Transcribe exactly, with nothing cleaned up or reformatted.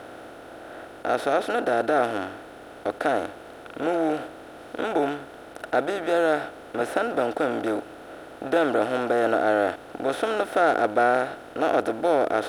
Asoaso no daadaa ho. Ɔkae, "Muwu, mbom, abe biara mesan ba nkwa mu bio. Dɛ mmerɛ ho bɛyɛ no ara." Bosom no faa abaa na ɔde bɔɔ asoaso